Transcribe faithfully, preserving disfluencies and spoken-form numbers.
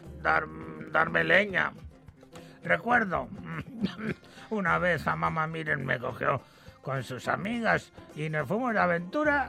dar, darme leña. Recuerdo, una vez a mamá Miren me cogió con sus amigas y nos fuimos de aventura